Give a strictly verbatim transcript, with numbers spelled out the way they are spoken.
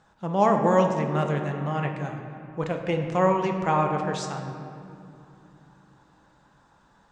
A more worldly mother than Monica would have been thoroughly proud of her son.